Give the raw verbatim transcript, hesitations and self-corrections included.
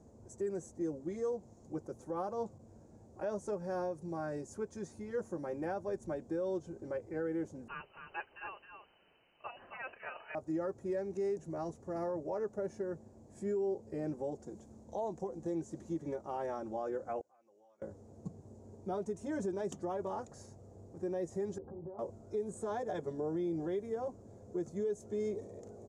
stainless steel wheel with the throttle. I also have my switches here for my nav lights, my bilge, and my aerators. And I have the R P M gauge, miles per hour, water pressure, fuel, and voltage. All important things to be keeping an eye on while you're out on the water. Mounted here is a nice dry box with a nice hinge that comes out. Inside I have a marine radio with U S B